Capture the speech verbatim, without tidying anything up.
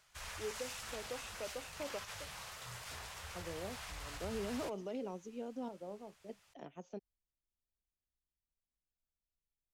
وتحفة تحفة تحفة تحفة. هجاوبها والله والله العظيم يا هدى، هجاوبها بجد. انا حاسه